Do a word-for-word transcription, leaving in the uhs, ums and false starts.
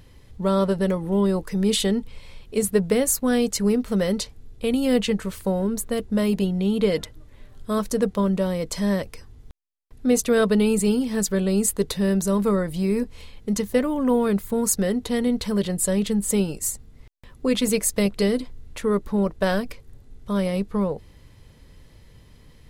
rather than a royal commission is the best way to implement any urgent reforms that may be needed after the Bondi attack. Mister Albanese has released the terms of a review into federal law enforcement and intelligence agencies, which is expected to report back by April.